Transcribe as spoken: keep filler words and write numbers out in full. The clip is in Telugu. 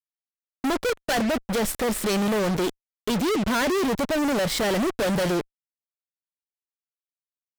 ముకుట్ పర్వత్ జస్కర్ శ్రేణిలో ఉంది. ఇది భారీ రుతుపవన వర్షాలను పొందదు.